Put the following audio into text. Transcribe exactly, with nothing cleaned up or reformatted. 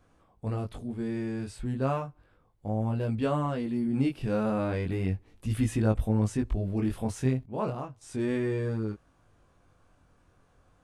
On a trouvé celui-là, on l'aime bien, il est unique, euh, il est difficile à prononcer pour vous les Français. Voilà, c'est...